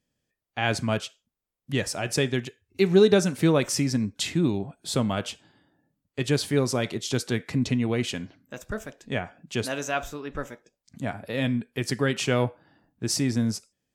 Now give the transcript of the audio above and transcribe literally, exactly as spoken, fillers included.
as much. Yes, I'd say they're. It really doesn't feel like season two so much. It just feels like it's just a continuation. That's perfect. Yeah, just that is absolutely perfect. Yeah, and it's a great show. This season's